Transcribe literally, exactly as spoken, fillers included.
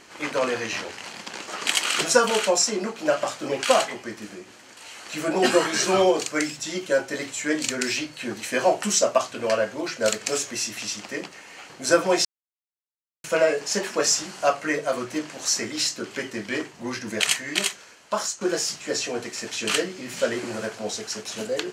et dans les régions. Nous avons pensé, nous qui n'appartenons pas au P T B, qui venons d'horizons politiques, intellectuels, idéologiques différents, tous appartenant à la gauche, mais avec nos spécificités, nous avons essayé, il fallait cette fois-ci appeler à voter pour ces listes P T B, gauche d'ouverture, parce que la situation est exceptionnelle, il fallait une réponse exceptionnelle,